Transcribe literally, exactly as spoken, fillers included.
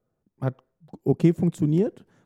hat okay funktioniert.